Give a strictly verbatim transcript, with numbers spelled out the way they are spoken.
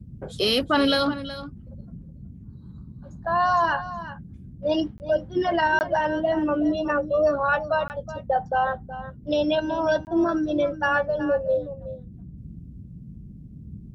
ఏ పనిలో అక్క నేను పొద్దున లాగానే మమ్మీ నాకు హాట్ వాటర్ ఇచ్చిందక్క నేనేమో వద్దు మమ్మీ నేను తాగను మమ్మీ